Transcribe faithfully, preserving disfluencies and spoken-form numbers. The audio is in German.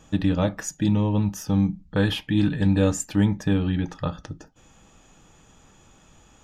Dirac-Spinoren zum Beispiel in der Stringtheorie betrachtet.